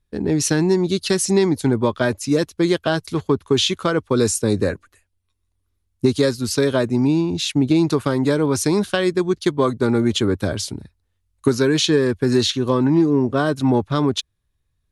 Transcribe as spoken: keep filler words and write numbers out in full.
نویسنده میگه کسی نمیتونه با قطعیت بگه قتل و خودکشی کار پل اسنایدر بوده. یکی از دوستای قدیمیش میگه این تفنگه رو واسه این خریده بود که باگدانویچ رو بترسونه. گزارش پزشکی قانونی اونقدر مبهم و